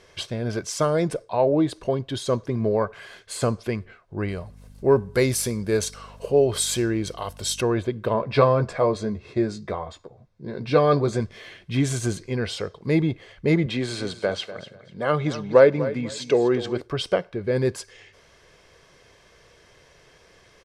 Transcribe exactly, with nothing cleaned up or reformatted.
Understand is that signs always point to something more, something real. We're basing this whole series off the stories that John tells in his gospel. You know, John was in Jesus' inner circle, maybe maybe Jesus' best friend. Now he's writing these stories with perspective, and it's